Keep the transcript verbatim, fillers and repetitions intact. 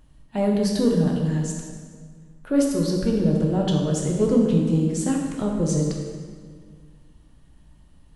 I understood her at last. Crystal's opinion of the latter was evidently the exact opposite.